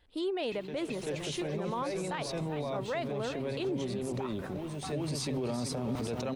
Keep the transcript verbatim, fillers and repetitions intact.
He made a business of shooting them on site, a regular engine stock. Use segurança, fazer